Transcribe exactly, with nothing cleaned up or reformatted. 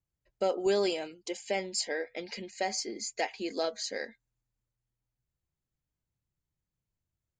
But William defends her and confesses that he loves her.